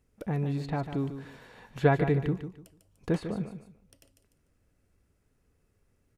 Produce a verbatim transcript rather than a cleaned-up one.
and you just have to drag it into this one.